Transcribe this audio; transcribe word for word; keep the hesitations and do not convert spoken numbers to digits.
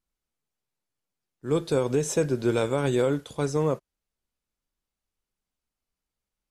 L'auteur décède de la variole trois ans après.